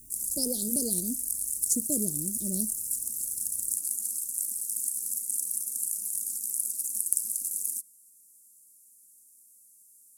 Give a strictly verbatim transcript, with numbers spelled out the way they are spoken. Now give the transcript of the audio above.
เปิดหลังเปิดหลังชุดเปิดหลังเอาไหม